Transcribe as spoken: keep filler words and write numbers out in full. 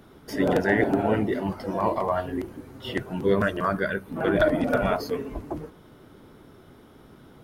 Gusengera Zari ubundi amutumaho abantu biciye ku mbuga nkoranyambaga ariko umugore abirinda amaso.